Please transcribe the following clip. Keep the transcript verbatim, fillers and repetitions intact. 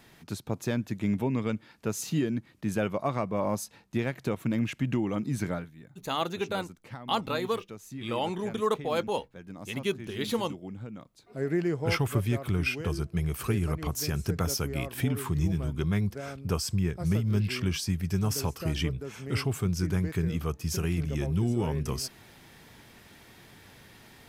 Das Patienten ging wundern, dass hier dieselbe Araber als Direktor von einem Spidol an Israel wie. Charge getan. A Driver long route poepo. Ich hoffe wirklich, dass es Menge freiere Patienten besser geht. Viel von ihnen nur gemengt, dass mir mehr menschlich sie wie den Assad-Regime. Ich hoffe, sie denken über die Israelien nur an das